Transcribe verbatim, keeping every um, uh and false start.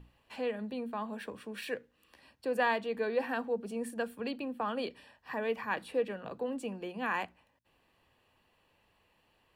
黑人病房和手术室。就在这个约翰霍普金斯的福利病房里，海瑞塔确诊了宫颈鳞癌。